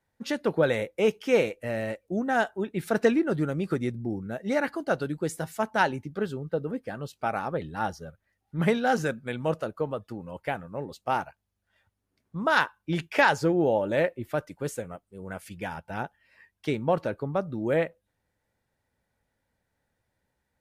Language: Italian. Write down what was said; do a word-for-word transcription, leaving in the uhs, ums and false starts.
Il concetto qual è? È che eh, una, il fratellino di un amico di Ed Boon gli ha raccontato di questa fatality presunta dove Kano sparava il laser, ma il laser nel Mortal Kombat uno Kano non lo spara. Ma il caso vuole, infatti questa è una, una figata, che in Mortal Kombat due